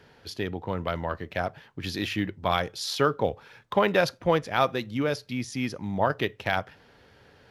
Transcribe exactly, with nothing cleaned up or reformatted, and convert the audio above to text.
stablecoin by market cap, which is issued by Circle. CoinDesk points out that U S D C's market cap